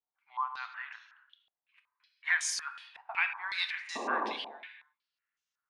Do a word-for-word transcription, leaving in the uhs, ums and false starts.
More on that later. Yes, I'm very interested in actually hearing